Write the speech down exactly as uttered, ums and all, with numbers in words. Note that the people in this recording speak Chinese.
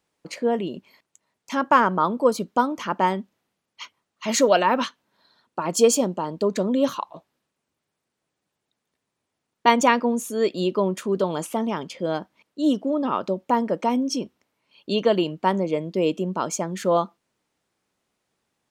车里，他爸忙过去帮他搬。还是我来吧，把接线板都整理好。搬家公司一共出动了三辆车，一股脑都搬个干净。一个领班的人对丁宝香说：